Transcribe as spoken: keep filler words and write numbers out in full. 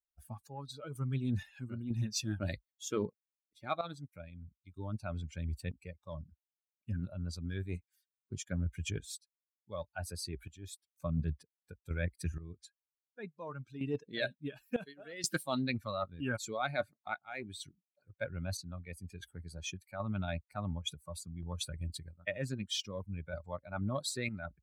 I thought it was over a million, over a million hits, yeah. Right. So if you have Amazon Prime, you go onto Amazon Prime, you type Get Gone, yeah. and, and there's a movie which Gurman produced. Well, as I say, produced, funded, directed, wrote. Begged, borrowed and pleaded. Yeah, yeah. We raised the funding for that movie. Yeah. So I have, I, I was a bit remiss in not getting to it as quick as I should. Callum and I, Callum watched it first and we watched that again together. It is an extraordinary bit of work, and I'm not saying that